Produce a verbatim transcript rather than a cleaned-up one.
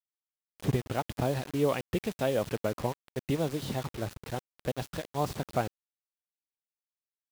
Für den Brandfall hat Leo ein dickes Seil auf dem Balkon, mit dem er sich herablassen kann, wenn das Treppenhaus verqualmt.